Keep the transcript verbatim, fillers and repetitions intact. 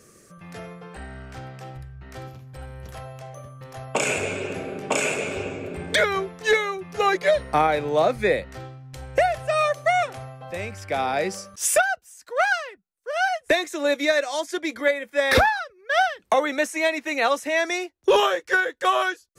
Do you like it? I love it. It's our fun. Thanks, guys. Subscribe, friends. Thanks, Olivia. It'd also be great if they comment. Are we missing anything else, Hammy? Like it, guys.